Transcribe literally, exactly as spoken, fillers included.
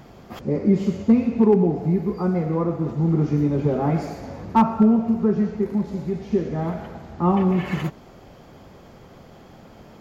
É, isso tem promovido a melhora dos números de Minas Gerais, a ponto da gente ter conseguido chegar a um índice de